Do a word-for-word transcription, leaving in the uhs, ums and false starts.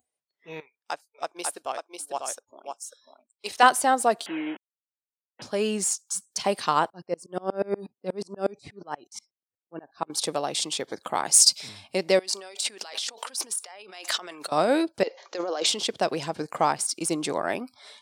Mm. I've, I've missed the boat. I've missed the What's boat. The point? What's the point? If that sounds like you, please take heart. Like there's no, there is no too late when it comes to relationship with Christ. Mm. There is no too late. Sure, Christmas Day may come and go, but the relationship that we have with Christ is enduring.